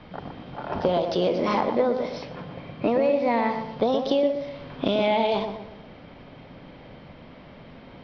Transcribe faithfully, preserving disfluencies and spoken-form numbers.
good ideas on how to build this. Anyways, uh, thank you, and